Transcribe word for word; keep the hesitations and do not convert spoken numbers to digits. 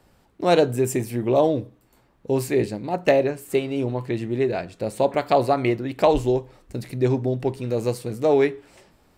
Não era dezesseis vírgula um? Ou seja, matéria sem nenhuma credibilidade, tá? Só para causar medo, e causou, tanto que derrubou um pouquinho das ações da Oi.